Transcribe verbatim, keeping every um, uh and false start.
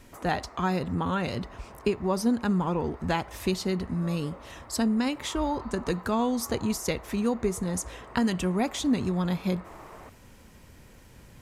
that I admired, it wasn't a model that fitted me. So make sure that the goals that you set for your business and the direction that you want to head